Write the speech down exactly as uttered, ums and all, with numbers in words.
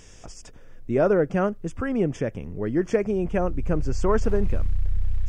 The other account is premium checking, where your checking account becomes a source of income.